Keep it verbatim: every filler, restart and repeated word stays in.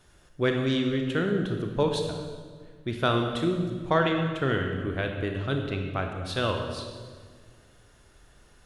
When we returned to the posta, we found two of the party returned who had been hunting by themselves.